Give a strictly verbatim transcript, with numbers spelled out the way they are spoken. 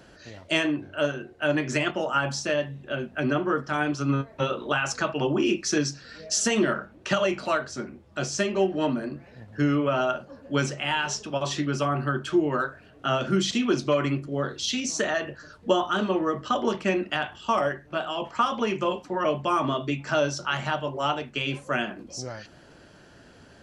Yeah. And uh, an example I've said a, a number of times in the, the last couple of weeks is singer Kelly Clarkson, a single woman who uh, was asked while she was on her tour uh, who she was voting for. She said, well, I'm a Republican at heart, but I'll probably vote for Obama because I have a lot of gay friends. Right.